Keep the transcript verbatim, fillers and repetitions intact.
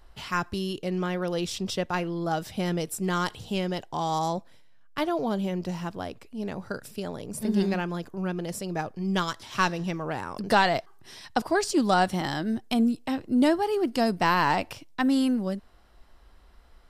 happy in my relationship. I love him. It's not him at all. I don't want him to have like, you know, hurt feelings thinking mm-hmm. that I'm like reminiscing about not having him around. Got it. Of course you love him and uh, nobody would go back. I mean, would